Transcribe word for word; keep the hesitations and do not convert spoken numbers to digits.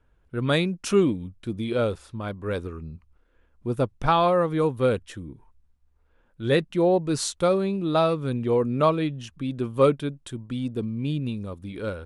Remain true to the earth, my brethren, with the power of your virtue. Let your bestowing love and your knowledge be devoted to be the meaning of the earth.